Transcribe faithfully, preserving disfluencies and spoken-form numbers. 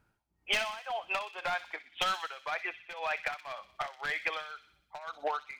You know, I don't know that I'm conservative. I just feel like I'm a, a regular, hard-working